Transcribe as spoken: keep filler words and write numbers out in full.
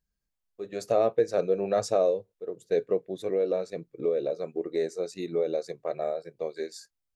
Pues yo estaba pensando en un asado, pero usted propuso lo de las, em- lo de las hamburguesas y lo de las empanadas, entonces